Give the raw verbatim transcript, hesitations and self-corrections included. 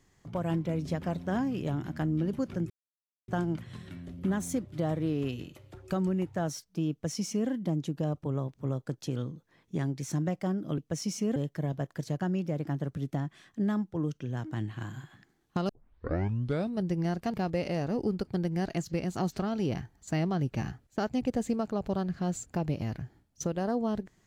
Laporan dari Jakarta yang akan meliput tentang nasib dari komunitas di pesisir dan juga pulau-pulau kecil yang disampaikan oleh pesisir kerabat kerja kami dari kantor berita enam puluh delapan H. Halo, Anda mendengarkan K B R untuk mendengar S B S Australia. Saya Malika. Saatnya kita simak laporan khas K B R. Saudara warga